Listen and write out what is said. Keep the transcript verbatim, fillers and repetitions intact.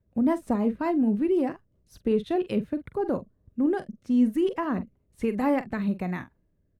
ᱚᱱᱟ ᱥᱟᱭ-ᱯᱷᱟᱭ ᱢᱩᱵᱷᱤ ᱨᱮᱭᱟᱜ special effect ᱠᱚᱫᱚ ᱱᱩᱱᱟᱹᱜ ᱪᱤᱡᱤ ᱟᱨ ᱥᱮᱫᱟᱭᱟᱜ ᱛᱟᱦᱮᱸ ᱠᱟᱱᱟ ᱾